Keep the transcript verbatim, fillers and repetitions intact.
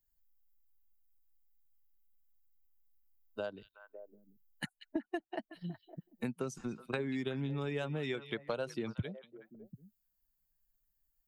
Dale. Entonces, revivir el mismo día mediocre para siempre.